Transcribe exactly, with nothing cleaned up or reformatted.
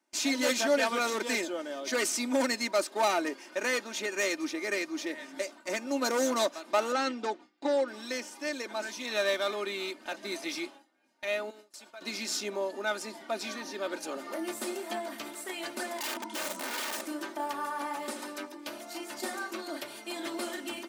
Cilieggione sulla tortina, cioè Simone Di Pasquale, reduce, reduce, che reduce, è, è numero uno ballando con le stelle, ma prescinde dai valori artistici, è un simpaticissimo, una simpaticissima persona.